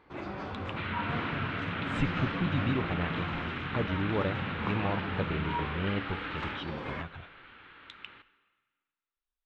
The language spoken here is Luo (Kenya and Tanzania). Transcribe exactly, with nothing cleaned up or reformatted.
Sikukudi biro kanyakla ka ji riwore gi mor kaka bende jomepo kendo chiemo kanyakla.